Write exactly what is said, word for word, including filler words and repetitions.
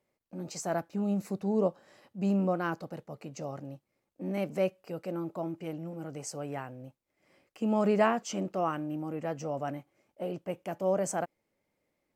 Non ci sarà più in futuro bimbo nato per pochi giorni, né vecchio che non compie il numero dei suoi anni. Chi morirà a cento anni morirà giovane, e il peccatore sarà